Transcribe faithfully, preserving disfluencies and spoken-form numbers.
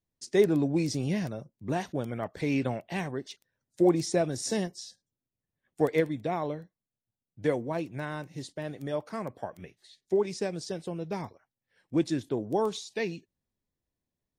state of Louisiana, black women are paid on average forty-seven cents for every dollar their white non-Hispanic male counterpart makes. forty-seven cents on the dollar, which is the worst state